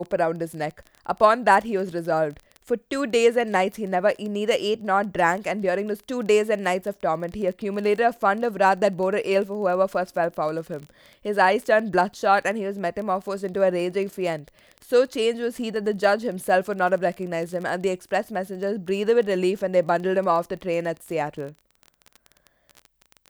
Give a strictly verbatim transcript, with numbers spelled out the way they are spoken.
around his neck. Upon that he was resolved. For two days and nights he never he neither ate nor drank, and during those two days and nights of torment he accumulated a fund of wrath that bore ill for whoever first fell foul of him. His eyes turned bloodshot, and he was metamorphosed into a raging fiend. So changed was he that the judge himself would not have recognized him, and the express messengers breathed with relief when they bundled him off the train at Seattle.